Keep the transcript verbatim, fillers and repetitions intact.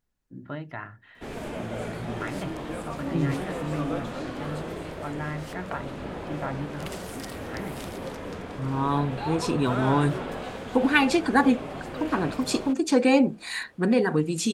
với cả ừm, máy này có phần a i rất là thông minh và có thể chơi online các bạn trên toàn thế giới. Máy này Ờ, thế chị hiểu rồi. Cũng hay chứ, thật ra thì không phải là không, chị không thích chơi game. Vấn đề là bởi vì chị